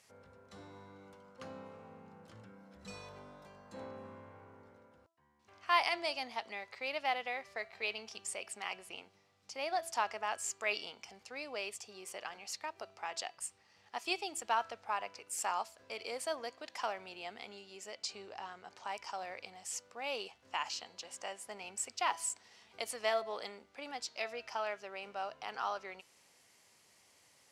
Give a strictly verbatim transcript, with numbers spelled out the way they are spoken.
Hi, I'm Megan Hepner, Creative Editor for Creating Keepsakes magazine. Today let's talk about spray ink and three ways to use it on your scrapbook projects. A few things about the product itself. It is a liquid color medium and you use it to um, apply color in a spray fashion, just as the name suggests. It's available in pretty much every color of the rainbow and all of your